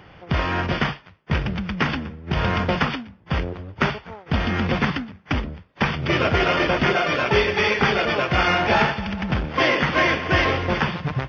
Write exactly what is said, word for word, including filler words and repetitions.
Viva, viva, viva, viva, viva, viva, viva, viva,